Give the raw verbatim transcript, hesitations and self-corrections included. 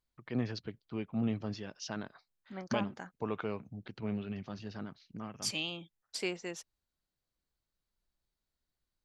Creo que en ese aspecto tuve como una infancia sana. Me Bueno, encanta. por lo que veo, como que tuvimos una infancia sana, la verdad. Sí, sí, sí, sí.